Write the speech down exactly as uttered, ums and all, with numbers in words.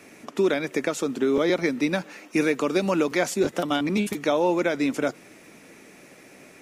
en este caso entre Uruguay y Argentina, y recordemos lo que ha sido esta magnífica obra de infraestructura